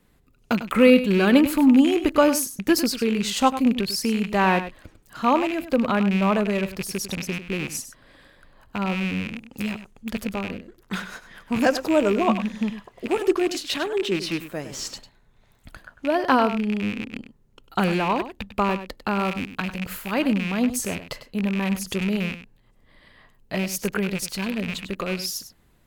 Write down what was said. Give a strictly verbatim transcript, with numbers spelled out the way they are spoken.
a great learning for me, because this was really shocking to see that how many of them are not aware of the systems in place. Um, yeah, that's about it. Well, that's quite a lot. What are the greatest challenges you've faced? Well, um, a lot, but um, I think fighting mindset in a man's domain is the greatest challenge, because